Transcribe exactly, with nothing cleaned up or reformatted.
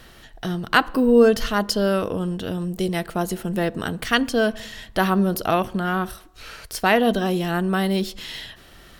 ähm, abgeholt hatte und ähm, den er quasi von Welpen an kannte. Da haben wir uns auch nach zwei oder drei Jahren, meine ich,